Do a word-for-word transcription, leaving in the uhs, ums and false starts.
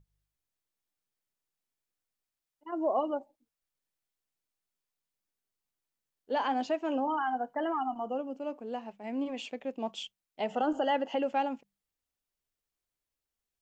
لعبوا اه بس. لا انا شايفه ان هو انا بتكلم على مدار البطوله كلها، فاهمني؟ مش فكره ماتش. يعني فرنسا لعبت حلو فعلا في...